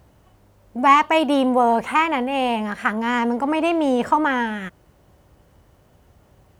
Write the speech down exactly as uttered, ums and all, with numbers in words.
แวะไปดีมเวิร์แค่นั้นเองอะค่ะงานมันก็ไม่ได้มีเข้ามา